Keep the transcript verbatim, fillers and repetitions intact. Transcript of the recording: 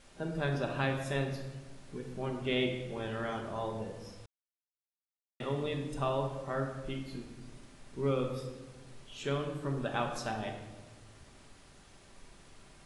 Sometimes a hive sense with one gate went around all this. Only the tall carved peaks of roofs shone from the outside.